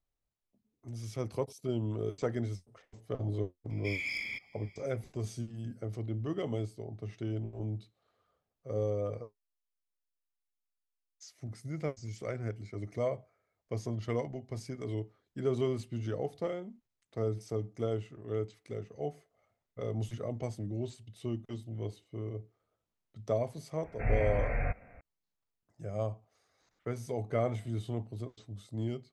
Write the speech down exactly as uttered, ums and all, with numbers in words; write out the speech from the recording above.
Es ist halt trotzdem, äh, ich sage ja nicht, dass sie abgeschafft werden sollen, ne? Aber das ist einfach, dass sie einfach dem Bürgermeister unterstehen und äh, es funktioniert halt nicht so einheitlich. Also klar, was dann in Charlottenburg passiert, also jeder soll das Budget aufteilen, teilt es halt gleich, relativ gleich auf, äh, muss sich anpassen, wie groß das Bezirk ist und was für Bedarf es hat, aber ja, ich weiß jetzt auch gar nicht, wie das hundert Prozent funktioniert.